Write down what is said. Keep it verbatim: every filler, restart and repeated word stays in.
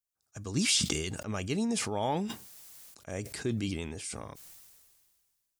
I believe she did. Am I getting this wrong? I could be getting this wrong.